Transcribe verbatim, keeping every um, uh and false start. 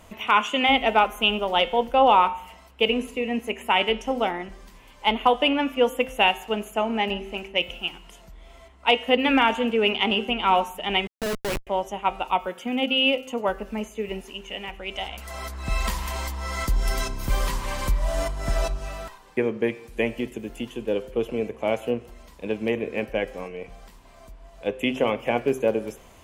I'm passionate about seeing the light bulb go off, getting students excited to learn, and helping them feel success when so many think they can't. I couldn't imagine doing anything else, and I'm so grateful to have the opportunity to work with my students each and every day. Give a big thank you to the teachers that have pushed me in the classroom and have made an impact on me. A teacher on campus that is